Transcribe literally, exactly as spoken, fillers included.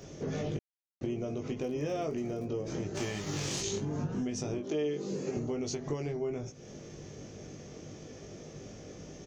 brindando hospitalidad, brindando este, mesas de té, buenos escones, buenas